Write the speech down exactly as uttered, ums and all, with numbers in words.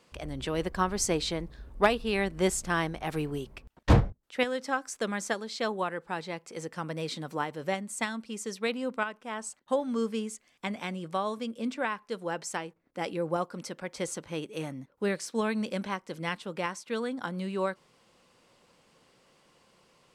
and enjoy the conversation right here, this time every week. Trailer Talks, the Marcellus Shale Water Project, is a combination of live events, sound pieces, radio broadcasts, home movies, and an evolving interactive website that you're welcome to participate in. We're exploring the impact of natural gas drilling on New York